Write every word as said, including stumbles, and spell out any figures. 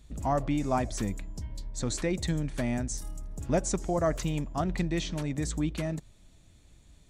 R B Leipzig. So stay tuned, fans. Let's support our team unconditionally this weekend.